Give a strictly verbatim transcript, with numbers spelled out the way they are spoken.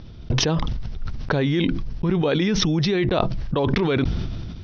അച്ഛാ, കയ്യിൽ ഒരു വലിയ സൂചിയായിട്ടാ ഡോക്ടർ വരുന്നത്.